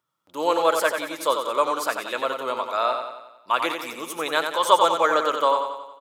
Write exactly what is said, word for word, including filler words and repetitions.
दोन वर्सां टीव्ही चलतलो म्हूण सांगिल्लें मरे तुवें म्हाका, मागीर तिनूच म्हयन्यांत कसो बंद पडलो तर तो?